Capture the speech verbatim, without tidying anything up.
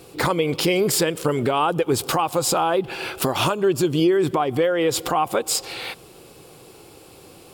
coming king sent from God that was prophesied for hundreds of years by various prophets.